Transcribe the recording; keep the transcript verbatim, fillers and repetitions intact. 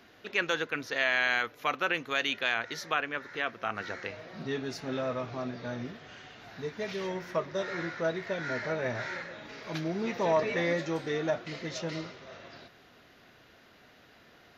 के अंदर जो फर्दर इंक्वायरी का इस बारे में आप क्या बताना चाहते हैं? जी बिस्मिल्लाहिर्रहमानिर्रहीम। देखिए, जो फर्दर इंक्वायरी का मैटर है, अमूमी तौर पे जो बेल एप्लीकेशन